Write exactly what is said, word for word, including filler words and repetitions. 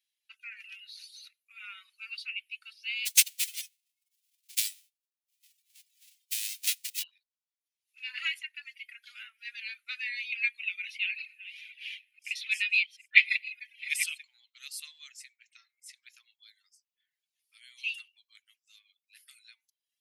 para los uh, Juegos Olímpicos de... Ajá, exactamente, creo que va, va, a, haber, va a haber ahí una colaboración que sí, suena sí. bien. Eso como crossover siempre están, siempre están muy buenos. A mí me gusta sí. un poco Snoop Dogg, la, la,